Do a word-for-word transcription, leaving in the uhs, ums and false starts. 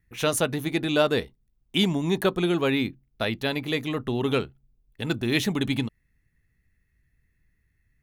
രക്ഷാ സർട്ടിഫിക്കറ്റ് ഇല്ലാതെ ഈ മുങ്ങിക്കപ്പലുകൾ വഴി ടൈറ്റാനിക്കിലേക്കുള്ള ടൂറുകൾ എന്നെ ദേഷ്യം പിടിപ്പിക്കുന്നു.